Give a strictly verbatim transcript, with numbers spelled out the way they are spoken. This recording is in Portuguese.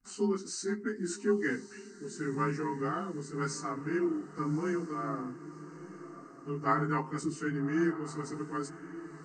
sobre sempre skill gap. Você vai jogar, você vai saber o tamanho da, da área de alcance do seu inimigo, você vai saber quais